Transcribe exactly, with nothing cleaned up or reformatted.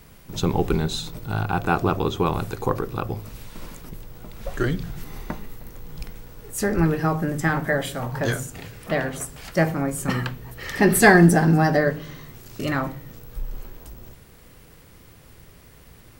some openness uh, at that level as well, at the corporate level. Great. It certainly would help in the town of Parrishville, because yeah. there's definitely some concerns on whether, you know,